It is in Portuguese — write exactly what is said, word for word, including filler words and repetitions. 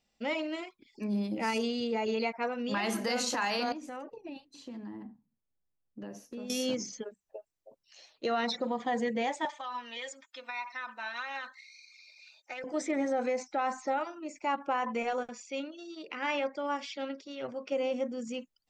Nem, né? Isso. Aí, aí ele acaba me Mas ajudando com a deixar ele situação. ciente, né, da situação. Isso. Eu acho que eu vou fazer dessa forma mesmo, porque vai acabar. Aí eu consigo resolver a situação, me escapar dela assim. E, ai, eu tô achando que eu vou querer reduzir.